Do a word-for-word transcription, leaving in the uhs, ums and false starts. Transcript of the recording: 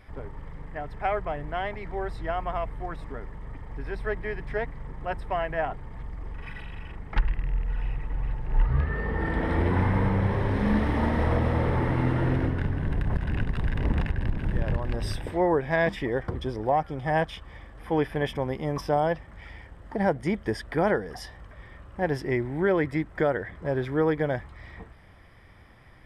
Now it's powered by a ninety horse Yamaha four-stroke. Does this rig do the trick? Let's find out. Yeah, on this forward hatch here, which is a locking hatch, fully finished on the inside. Look at how deep this gutter is. That is a really deep gutter. That is really going to